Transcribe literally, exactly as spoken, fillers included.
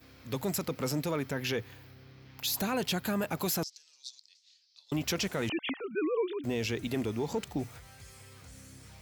Dokonca to prezentovali tak, že stále čakáme, ako sa rozhodne. Oni čo čakali? Nie, že idem do dôchodku?